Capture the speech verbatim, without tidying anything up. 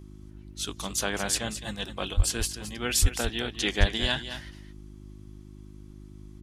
Su consagración en el baloncesto universitario llegaría